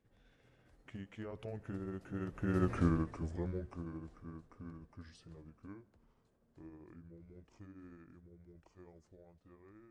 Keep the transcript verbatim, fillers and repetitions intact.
qui, qui attend que, que, que, que, que vraiment que, que, que, que je signe avec eux. Euh, ils m'ont montré, ils m'ont montré un fort intérêt.